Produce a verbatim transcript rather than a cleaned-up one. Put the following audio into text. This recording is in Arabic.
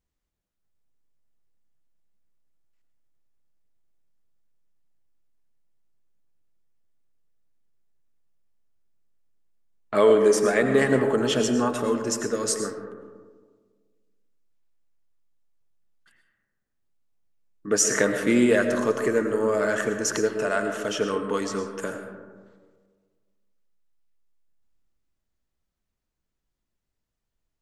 اول ديسك، مع ان احنا ما كناش عايزين نقعد في اول ديسك ده اصلا. بس كان في اعتقاد كده ان هو اخر ديسك ده بتاع العيال الفاشله والبايظه وبتاع.